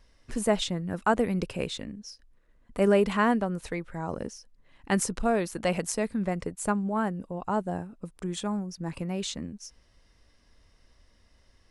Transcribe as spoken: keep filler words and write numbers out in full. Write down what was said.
possession of other indications. They laid hand on the three prowlers, and supposed that they had circumvented some one or other of Brujon's machinations.